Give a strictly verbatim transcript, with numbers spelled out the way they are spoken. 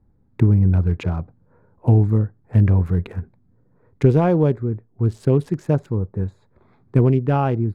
doing another job, over and over again. Josiah Wedgwood was so successful at this that when he died, he was